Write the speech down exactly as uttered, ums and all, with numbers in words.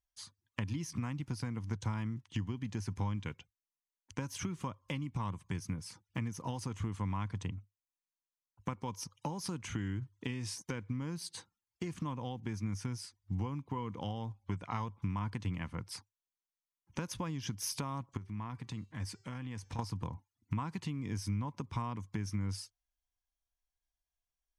At least ninety percent of the time, you will be disappointed. That's true for any part of business, and it's also true for marketing. But what's also true is that most, if not all businesses, won't grow at all without marketing efforts. That's why you should start with marketing as early as possible. Marketing is not the part of business